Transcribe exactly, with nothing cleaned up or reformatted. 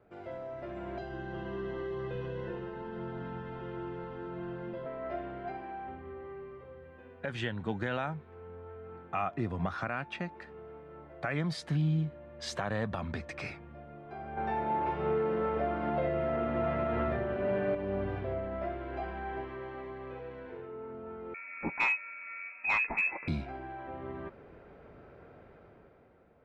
Evžen Gogela a Ivo Macharáček, Tajemství staré bambitky.